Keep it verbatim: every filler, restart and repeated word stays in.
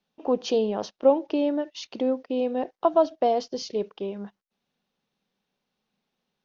Ik koe tsjinje as pronkkeamer, skriuwkeamer of as bêste sliepkeamer.